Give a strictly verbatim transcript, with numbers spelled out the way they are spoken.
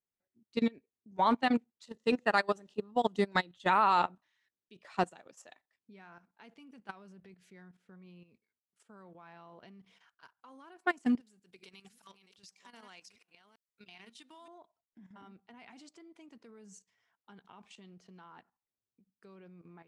didn't want them to think that I wasn't capable of doing my job because I was sick. Yeah, I think that that was a big fear for me for a while, and a a lot of my symptoms at the beginning felt just kinda, like, manageable, Mhm. um, and I I just didn't think that there was an option to not go to my